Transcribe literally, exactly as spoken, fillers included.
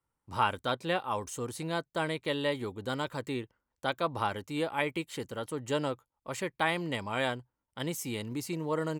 भारतांतल्या आउटसोर्सिंगांत ताणें केल्ल्या योगदाना खातीर ताका भारतीय आयटी क्षेत्राचो जनक अशें टायम नेमाळ्यान आनी सीएनबीसीन वर्णन